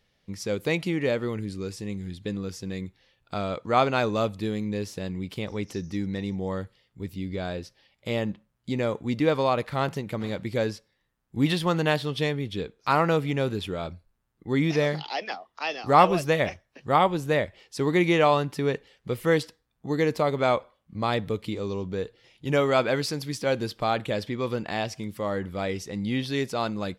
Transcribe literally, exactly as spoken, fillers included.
So thank you to everyone who's listening, who's been listening. Uh, Rob and I love doing this, and we can't wait to do many more with you guys. And, you know, we do have a lot of content coming up because we just won the national championship. I don't know if you know this, Rob. Were you there? I know. I know. Rob I was there. Rob was there. So we're going to get all into it. But first, we're going to talk about MyBookie a little bit. You know, Rob, ever since we started this podcast, people have been asking for our advice. And usually it's on, like,